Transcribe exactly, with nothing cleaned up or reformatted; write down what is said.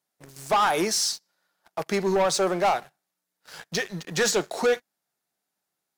vice of people who aren't serving God. J- just a quick